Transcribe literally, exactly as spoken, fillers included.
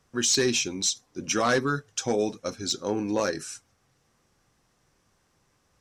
conversations the driver told of his own life.